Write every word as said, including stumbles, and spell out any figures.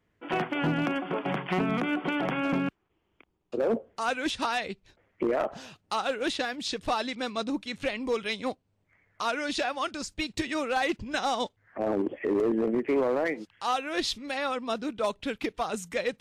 Hello Aarush, हाय। या Aarush, I am Shifali, मैं मधु की फ्रेंड बोल रही हूँ। Aarush, I want to speak to you right now. Um, is everything all right? Aarush, मैं और मधु डॉक्टर के पास गए